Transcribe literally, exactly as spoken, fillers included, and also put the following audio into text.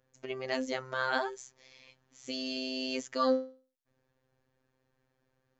primeras llamadas, sí, es como